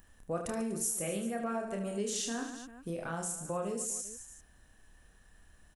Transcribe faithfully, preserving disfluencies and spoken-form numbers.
What are you saying about the militia? He asked Boris.